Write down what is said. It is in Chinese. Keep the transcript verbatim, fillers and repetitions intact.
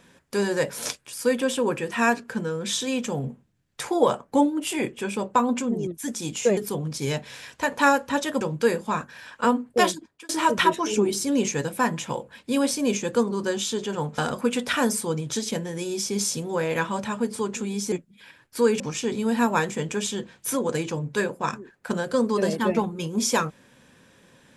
对对对，所以就是我觉得它可能是一种 tool 工具，就是说帮助你嗯，自己去对总结它它它这个种对话啊，但是对，就是它自它不属于己梳理。心理学的范畴，因为心理学更多的是这种呃会去探索你之前的那一些行为，然后他会做出一些做一不是，因为它完全就是自我的一种对话，可能更多的像这对对。种冥想。